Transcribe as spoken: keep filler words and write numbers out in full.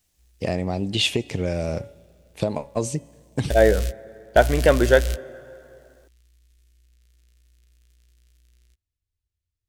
يعني ما عنديش فكرة. فاهم قصدي؟ ايوه. تعرف مين كان بيشارك؟